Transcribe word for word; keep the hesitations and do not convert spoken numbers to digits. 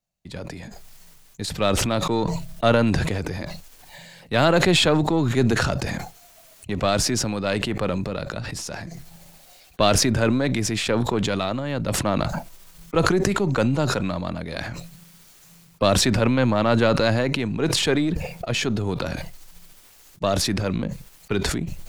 کی جاتی ہے۔ اس پرارتھنا کو ارندھ کہتے ہیں۔ یہاں رکھے شو کو گدھ کھاتے ہیں۔ یہ پارسی سمودائے کی پرمپرا کا حصہ ہے۔ پارسی دھرم میں کسی شو کو جلانا یا دفنانا پرکرتی کو گندا کرنا مانا گیا ہے۔ پارسی دھرم میں مانا جاتا ہے کہ مرت شریر اشدھ ہوتا ہے۔ پارسی دھرم میں پرتھوی